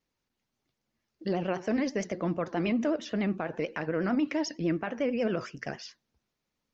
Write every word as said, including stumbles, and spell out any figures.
Las razones de este comportamiento son en parte agronómicas y en parte biológicas.